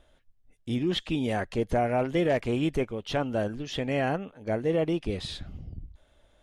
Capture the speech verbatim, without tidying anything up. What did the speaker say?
Iruzkinak eta galderak egiteko txanda heldu zenean, galderarik ez.